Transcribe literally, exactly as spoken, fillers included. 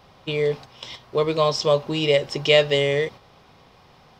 here where we're gonna smoke weed at together.